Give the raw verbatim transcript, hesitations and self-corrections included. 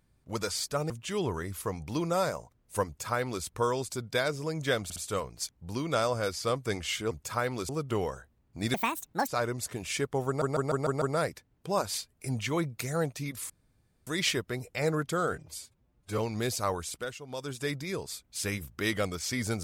with a stunning jewelry from Blue Nile. From timeless pearls to dazzling gemstones, Blue Nile has something she'll timeless adore. Need it fast? Most items can ship overnight. Plus, enjoy guaranteed free shipping and returns. Don't miss our special Mother's Day deals. Save big on the season's